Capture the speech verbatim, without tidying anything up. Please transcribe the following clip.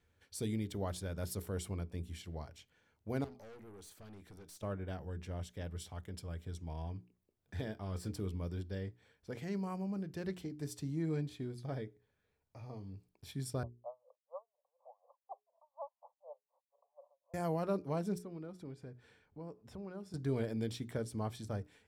So you need to watch that. That's the first one I think you should watch. When I'm Older was funny because it started out where Josh Gad was talking to like his mom. And uh, since it was Mother's Day, it's like, hey, Mom, I'm going to dedicate this to you. And she was like, um, she's like, yeah, why don't why isn't someone else doing it? Said, well, someone else is doing it. And then she cuts him off. She's like,